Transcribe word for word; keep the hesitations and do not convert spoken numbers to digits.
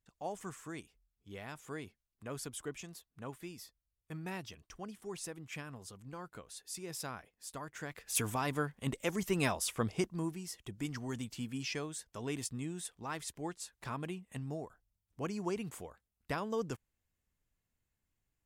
All for free. Yeah, free. No subscriptions, no fees. Imagine twenty-four seven channels of Narcos, C S I, Star Trek, Survivor, and everything else from hit movies to binge-worthy T V shows, the latest news, live sports, comedy, and more. What are you waiting for? Download the